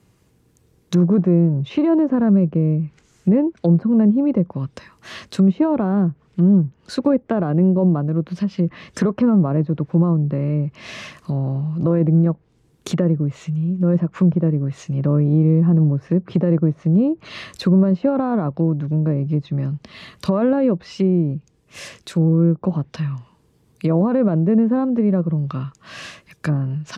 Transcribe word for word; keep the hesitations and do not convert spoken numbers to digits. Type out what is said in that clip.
누구든 쉬려는 사람에게는 엄청난 힘이 될 것 같아요. 좀 쉬어라. 음, 수고했다라는 것만으로도 사실 그렇게만 말해줘도 고마운데 어, 너의 능력 기다리고 있으니, 너의 작품 기다리고 있으니, 너의 일하는 모습 기다리고 있으니 조금만 쉬어라 라고 누군가 얘기해주면 더할 나위 없이 좋을 것 같아요. 영화를 만드는 사람들이라 그런가 약간